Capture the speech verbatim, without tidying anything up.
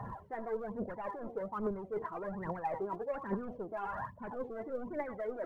战斗应付国家政权方面的一些讨论和两位来宾啊。不过我想继续请教陶金石的是，现在人也